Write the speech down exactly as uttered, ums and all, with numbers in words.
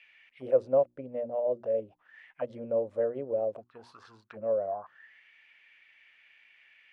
He has not been in all day, and you know very well that this is his dinner hour.